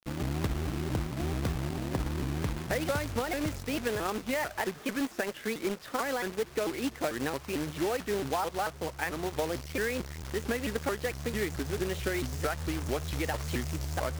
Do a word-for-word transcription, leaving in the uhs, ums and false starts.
Hey guys, my name is Steven and I'm here at a gibbon sanctuary in Thailand with Go Eco. Now if you enjoy doing wildlife or animal volunteering, this may be the project for you, because we're going to show you exactly what you get up to if you start